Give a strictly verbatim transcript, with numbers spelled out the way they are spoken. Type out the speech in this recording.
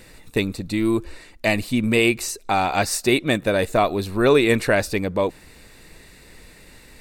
thing to do. And he makes uh, a statement that I thought was really interesting about